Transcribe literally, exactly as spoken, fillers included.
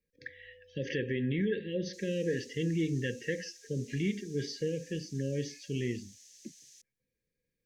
Auf der Vinyl-Ausgabe ist hingegen der Text "Complete with Surface Noise" zu lesen.